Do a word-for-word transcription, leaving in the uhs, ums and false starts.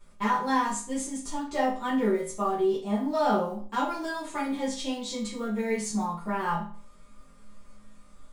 At last, this is tucked up under its body, and lo, our little friend has changed into a very small crab.